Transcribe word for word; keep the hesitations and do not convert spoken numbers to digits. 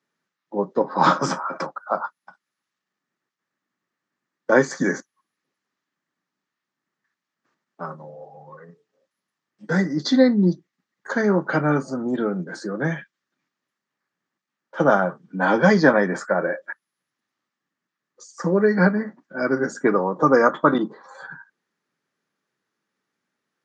ゴッドファーザーとか、大好きです。あの、第一年に一回は必ず見るんですよね。ただ、長いじゃないですか、あれ。それがね、あれですけど、ただやっぱり